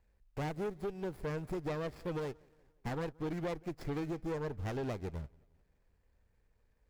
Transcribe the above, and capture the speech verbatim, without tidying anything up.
কাজের জন্য ফ্রান্সে যাওয়ার সময় আমার পরিবারকে ছেড়ে যেতে আমার ভালো লাগে না।